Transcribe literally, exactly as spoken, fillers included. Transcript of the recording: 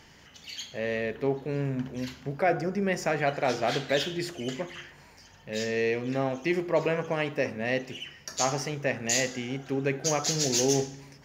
É, tô com um bocadinho de mensagem atrasada, peço desculpa. É, eu não tive problema com a internet, tava sem internet e tudo, aí acumulou.